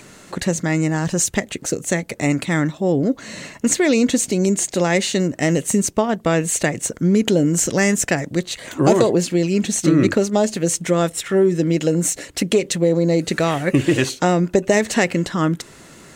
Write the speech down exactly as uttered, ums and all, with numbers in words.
Tasmanian artists Patrick Zutzak and Karen Hall. It's a really interesting installation, and it's inspired by the state's Midlands landscape, which right. I thought was really interesting mm. because most of us drive through the Midlands to get to where we need to go. Yes. Um, but they've taken time to